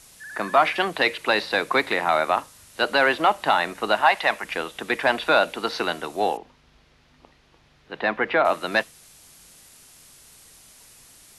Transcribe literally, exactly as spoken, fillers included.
Combustion takes place so quickly, however, that there is not time for the high temperatures to be transferred to the cylinder wall. The temperature of the metal